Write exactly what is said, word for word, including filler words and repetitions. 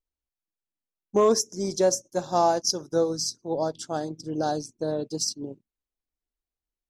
Mostly just the hearts of those who are trying to realize their destiny.